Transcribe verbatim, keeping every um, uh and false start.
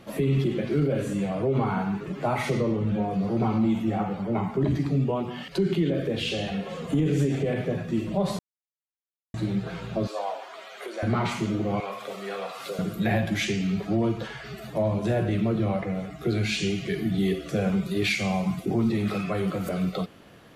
A fényképet övezi a román társadalomban, a román médiában, a román politikumban, tökéletesen érzékeltették azt, az a közel másfél óra alatt, ami alatt lehetőségünk volt az erdélyi magyar közösség ügyét és a gondjainkat, bajunkat bemutatni.